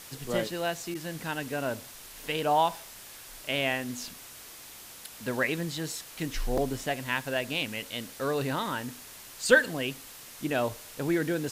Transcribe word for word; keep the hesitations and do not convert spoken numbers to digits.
potentially right. last season kind of going to fade off. And the Ravens just controlled the second half of that game. And, and early on, certainly, you know, if we were doing this